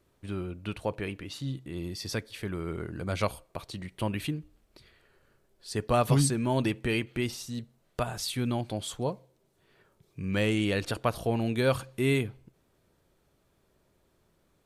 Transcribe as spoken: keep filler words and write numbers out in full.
de deux trois péripéties, et c'est ça qui fait le, la majeure partie du temps du film. C'est pas forcément oui. des péripéties passionnantes en soi, mais elles tirent pas trop en longueur, et